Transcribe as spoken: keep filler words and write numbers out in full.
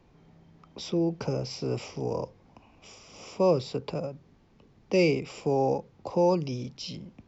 苏克是福尔斯特对佛科里级